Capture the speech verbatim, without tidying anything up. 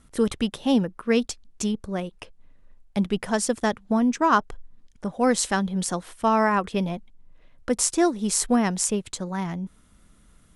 so it became a great deep lake. And because of that one drop, the horse found himself far out in it, but still he swam safe to land.